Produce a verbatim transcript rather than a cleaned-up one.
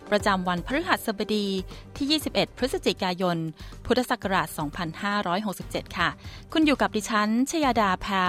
ประจำวันพฤหัสบดีที่ยี่สิบเอ็ดพฤศจิกายนพุทธศักราชสองพันห้าร้อยหกสิบเจ็ดค่ะคุณอยู่กับดิฉันชยาดาแพ